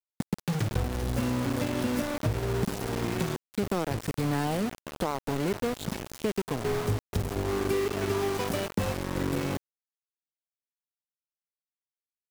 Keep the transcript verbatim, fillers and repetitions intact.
Και τώρα ξεκινάει το απολύτως σχετικό.